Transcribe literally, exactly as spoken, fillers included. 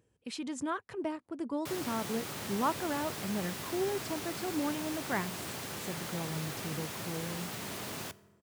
If she does not come back with the golden goblet, lock her out and let her cool her temper till morning in the grass," said the girl on the table coolly.